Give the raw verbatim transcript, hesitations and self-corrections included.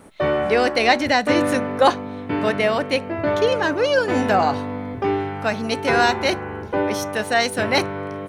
료테가 주다 주이츠고 고대오테 키마구윤도 거히네 테와테 으시토사이소네